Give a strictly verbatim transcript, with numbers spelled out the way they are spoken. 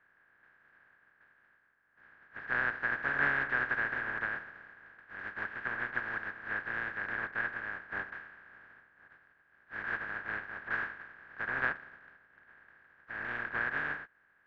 जल्द रेडी हो रहा है। मेरी कोशिश होगी कि वो जैसे रेडी होता है तो मैं आपको वीडियो बना के अपलोड करूँगा। Any inquiry